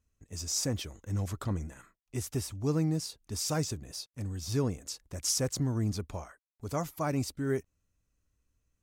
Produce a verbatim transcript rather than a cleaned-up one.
is essential in overcoming them. It's this willingness, decisiveness, and resilience that sets Marines apart. With our fighting spirit,